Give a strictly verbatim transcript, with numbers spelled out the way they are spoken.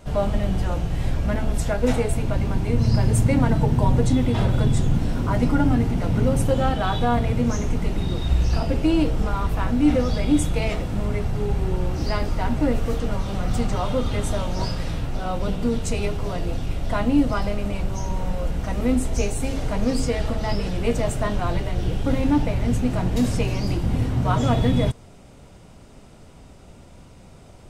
Permanent job. మనం struggle చేసి పది మందిని కలిస్తే మనకు ఒక ఆపర్చునిటీ దొరకచ్చు. అది కూడా మనకి డబ్బులు వస్తుందా రాదా అనేది మనకి తెలీదు. కాబట్టి మా family they were very scared. నువ్వు రేపు ఇలాంటి దాంట్లో వెళ్ళిపోతున్నావు, మంచి జాబ్ వదిలేసావు, వద్దు చేయకు అని. కానీ వాళ్ళని నేను కన్విన్స్ చేసి కన్విన్స్ చేయకుండా నేను ఇదే చేస్తాను రాలేదండి. ఎప్పుడైనా పేరెంట్స్ని కన్విన్స్ చేయండి, వాళ్ళు అర్థం చేస్తారు.